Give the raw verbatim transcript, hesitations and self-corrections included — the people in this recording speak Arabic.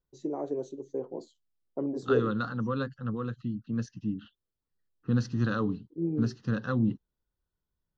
الممثلين العشرة يمثلوا في تاريخ مصر. أنا بالنسبة ايوه، لي. لا انا بقول لك انا بقول لك في في ناس كتير، في ناس كتيره قوي، في ناس امم كتيره قوي.